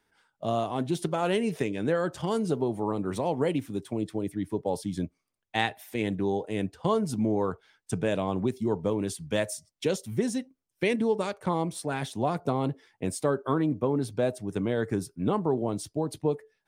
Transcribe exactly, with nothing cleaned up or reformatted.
uh, on just about anything. And there are tons of over-unders already for the twenty twenty-three football season at FanDuel, and tons more to bet on with your bonus bets. Just visit FanDuel.com slash locked on and start earning bonus bets with America's number one sportsbook.